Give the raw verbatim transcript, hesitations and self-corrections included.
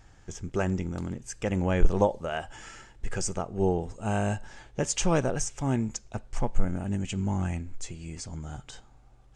and blending them, and it's getting away with a lot there because of that wall. Uh, let's try that. Let's find a proper an image of mine to use on that.